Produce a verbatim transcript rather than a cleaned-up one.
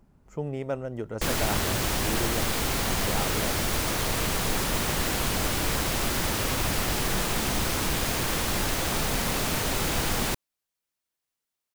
พรุ่งนี้มันวันหยุดราชการรู้หรือยังยาวเลย